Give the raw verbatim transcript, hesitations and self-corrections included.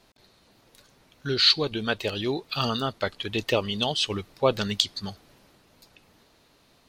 Le choix de matériaux a un impact déterminant sur le poids d'un équipement.